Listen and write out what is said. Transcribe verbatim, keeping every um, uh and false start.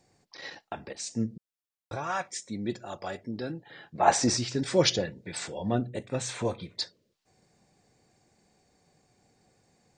Am besten fragt die Mitarbeitenden, was sie sich denn vorstellen, bevor man etwas vorgibt.